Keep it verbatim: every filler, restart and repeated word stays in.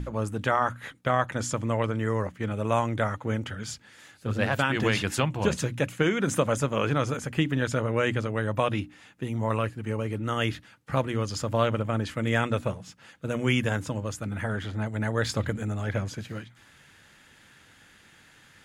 was the dark darkness of Northern Europe, you know, the long dark winters. So they had to be awake at some point. Just to get food and stuff, I suppose. You know, so, so keeping yourself awake as it were, your body being more likely to be awake at night probably was a survival advantage for Neanderthals. But then we then, some of us then inherited, and now we're stuck in, in the night owl situation.